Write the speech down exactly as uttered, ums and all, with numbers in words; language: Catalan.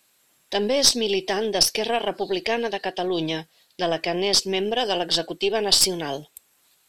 També és militant d'Esquerra Republicana de Catalunya, de la que n'és membre de l'executiva nacional.